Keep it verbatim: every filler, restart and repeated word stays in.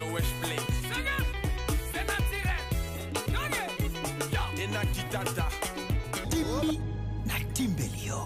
Wesh play. C'est naturel. Yo. Et Nakitata. Timbi na Timbelio.